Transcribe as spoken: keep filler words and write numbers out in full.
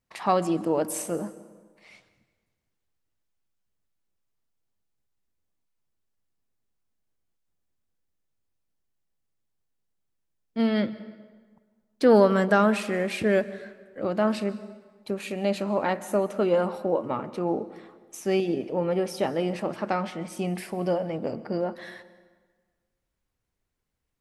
超级多次。嗯，就我们当时是，我当时就是那时候 X O 特别的火嘛，就所以我们就选了一首他当时新出的那个歌，